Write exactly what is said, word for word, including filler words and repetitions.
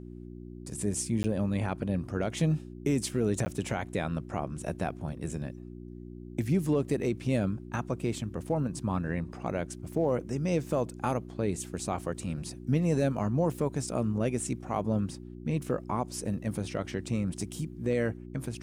Does this usually only happen in production? It's really tough to track down the problems at that point, isn't it? If you've looked at A P M, application performance monitoring products before, they may have felt out of place for software teams. Many of them are more focused on legacy problems made for ops and infrastructure teams to keep their infrastructure